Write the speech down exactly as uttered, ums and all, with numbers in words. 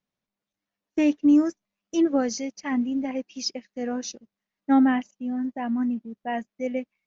فیک نیوز این واژه چندین دهه پیش اختراع شد. نام اصلی آن زمانی بود و از دل